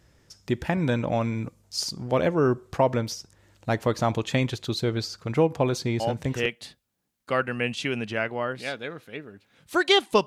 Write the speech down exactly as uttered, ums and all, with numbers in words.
dependent on whatever problems, like, for example, changes to service control policies All and things. Picked Gardner Minshew and the Jaguars. Yeah, they were favored. Forget football.